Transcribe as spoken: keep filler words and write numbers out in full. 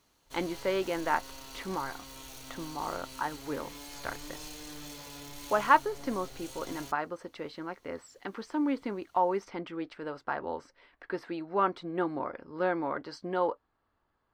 And you say again that tomorrow, tomorrow I will start this. What happens to most people in a Bible situation like this, and for some reason we always tend to reach for those Bibles because we want to know more, learn more, just know